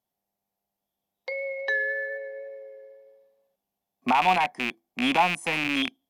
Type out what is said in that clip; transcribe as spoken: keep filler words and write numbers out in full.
まもなくにばん線に